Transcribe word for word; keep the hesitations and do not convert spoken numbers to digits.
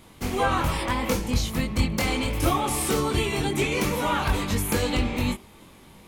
Avec des cheveux d'ébène et ton sourire d'ivoire, je serai